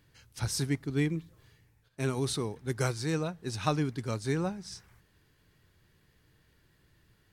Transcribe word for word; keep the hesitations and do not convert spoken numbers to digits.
Pacific Rim, and also the Godzilla is Hollywood Godzillas.